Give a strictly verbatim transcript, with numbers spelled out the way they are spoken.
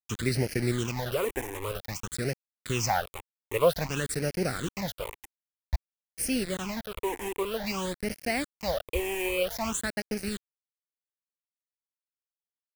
ciclismo femminile mondiale per una manifestazione che esalta le vostre bellezze naturali e la storia. Sì, veramente un colloquio perfetto e sono stata così